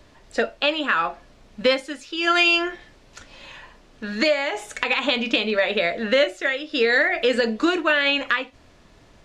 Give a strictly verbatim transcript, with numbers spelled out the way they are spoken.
So anyhow, this is healing. This, I got handy dandy right here. This right here is a good wine. I